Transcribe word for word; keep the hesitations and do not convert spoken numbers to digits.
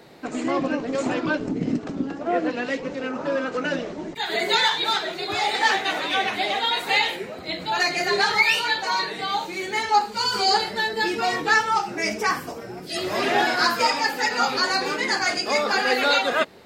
Firmado por el señor Naimán. Esa es la ley que tienen ustedes la CONADI. Señora, no, te voy a ayudar, señora. Para que la hagamos resulta, firmemos todos y pongamos rechazo. Así hay que hacerlo a la primera para que quede.